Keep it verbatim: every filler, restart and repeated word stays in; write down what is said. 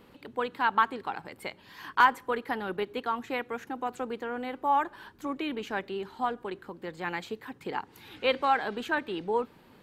পরীক্ষা বাতিল করা হয়েছে। আজ পরীক্ষা নৈর্ব্যক্তিক অংশের প্রশ্নপত্র বিতরণের পর ত্রুটির বিষয়টি হল পরীক্ষকদের জানায় শিক্ষার্থীরা। এরপর বিষয়টি বোর্ড